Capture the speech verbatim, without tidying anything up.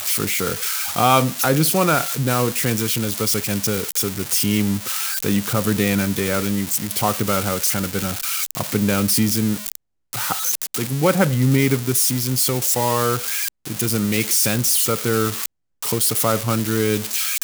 For sure. Um, I just want to now transition as best I can to, to the team that you cover day in and day out, and you've, you've talked about how it's kind of been a up and down season. How, like, what have you made of the season so far? It doesn't make sense that they're close to five hundred.